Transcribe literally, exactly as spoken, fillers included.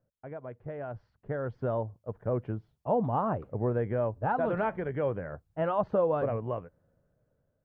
I got my chaos carousel of coaches. Oh, my. Of where they go. That now, looks, they're not going to go there. And also, uh, but I would love it.